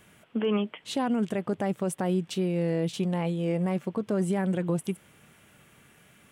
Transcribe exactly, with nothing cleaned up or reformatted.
venit. Și anul trecut ai fost aici și ne-ai, ne-ai făcut o zi, a îndrăgostit.